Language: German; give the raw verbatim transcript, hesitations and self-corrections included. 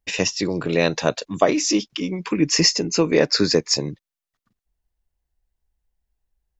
Befestigung gelernt hat, weiß sich gegen Polizisten zur Wehr zu setzen.